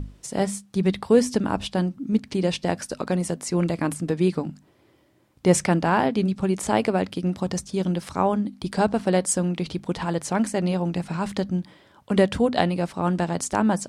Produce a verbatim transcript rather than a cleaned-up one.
S S die mit größtem Abstand mitgliederstärkste Organisation der ganzen Bewegung. Der Skandal, den die Polizeigewalt gegen protestierende Frauen, die Körperverletzungen durch die brutale Zwangsernährung der Verhafteten und der Tod einiger Frauen bereits damals